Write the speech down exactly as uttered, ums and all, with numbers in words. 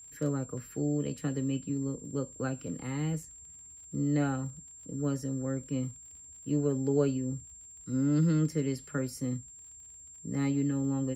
feel like a fool. They tried to make you look, look like an ass. No, it wasn't working. You were loyal mm-hmm, to this person. Now you're no longer